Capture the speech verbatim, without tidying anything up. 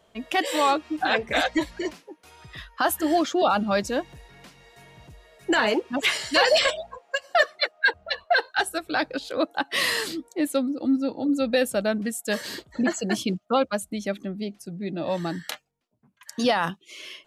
Ein Catwalk. Danke. Hast du hohe Schuhe an heute? Nein. Hast, nein? Hast du flache Schuhe? Ist um, umso, umso besser. Dann bist du, fliegst du nicht hin, stolperst nicht auf dem Weg zur Bühne. Oh Mann. Ja,